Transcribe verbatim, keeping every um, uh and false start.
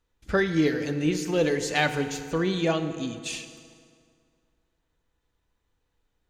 per year, and these litters average three young each.